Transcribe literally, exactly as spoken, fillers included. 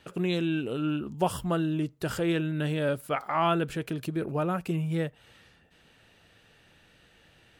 التقنية الضخمة اللي تخيل أنها هي فعالة بشكل كبير، ولكن هي